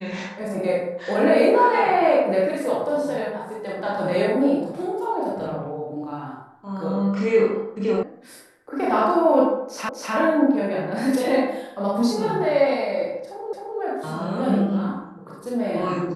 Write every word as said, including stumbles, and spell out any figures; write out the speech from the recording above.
그래서 이게 원래 옛날에 넷플릭스가 어떤 시절에 봤을 때보다 더 내용이 더 풍성해졌더라고. 뭔가 아, 그 그게 그게 나도 자, 잘은 기억이 안 나는데 아마 구십 년대 천구백구십육 년인가 아. 그쯤에 어,